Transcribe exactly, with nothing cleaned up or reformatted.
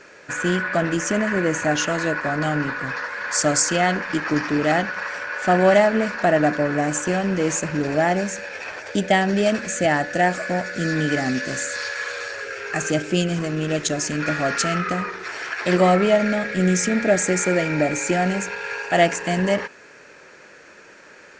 ¿sí? Condiciones de desarrollo económico, social y cultural favorables para la población de esos lugares, y también se atrajo inmigrantes. Hacia fines de mil ochocientos ochenta, el gobierno inició un proceso de inversiones para extender